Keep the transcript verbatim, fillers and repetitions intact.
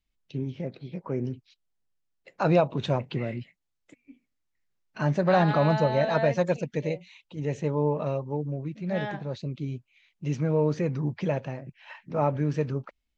ठीक है ठीक है, कोई नहीं. अभी आप पूछो, आपकी बारी. आंसर बड़ा अनकॉमन सा हो गया यार. आप आ, ऐसा कर ठीक सकते थे है. कि जैसे वो अ, वो मूवी थी ना ऋतिक हाँ रोशन की, जिसमें वो उसे धूप खिलाता है, तो आप भी उसे धूप